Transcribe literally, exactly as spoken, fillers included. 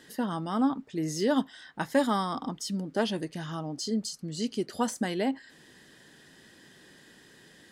faire un malin plaisir à faire un, un petit montage avec un ralenti, une petite musique et trois smileys.